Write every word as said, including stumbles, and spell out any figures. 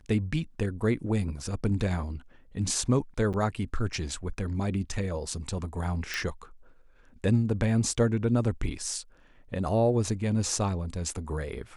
They beat their great wings up and down, and smote their rocky perches with their mighty tails until the ground shook. Then the band started another piece, and all was again as silent as the grave.